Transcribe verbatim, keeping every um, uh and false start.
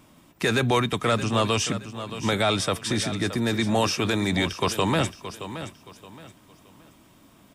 Και δεν μπορεί το κράτος να δώσει μεγάλες αυξήσεις, γιατί είναι δημόσιο, δεν είναι ιδιωτικός τομέας.